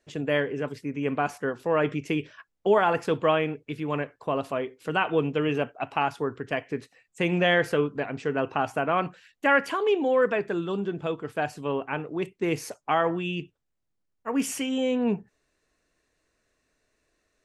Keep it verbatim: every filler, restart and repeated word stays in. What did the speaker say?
mentioned there is obviously the ambassador for I P T, or Alex O'Brien, if you want to qualify for that one. There is a, a password protected thing there, so I'm sure they'll pass that on. Dara, tell me more about the London Poker Festival, and with this, are we are we seeing